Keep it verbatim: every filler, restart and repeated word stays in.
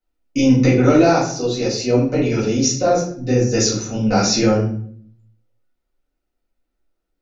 Integró la Asociación Periodistas desde su fundación.